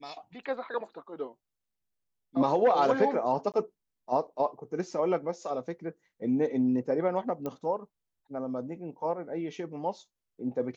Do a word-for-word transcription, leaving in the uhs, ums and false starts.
ما في كذا حاجه مفتقده. ما أو هو على فكره اولهم. اعتقد آه آه كنت لسه اقول لك بس على فكره ان ان تقريبا واحنا بنختار، احنا لما بنيجي نقارن اي شيء بمصر، انت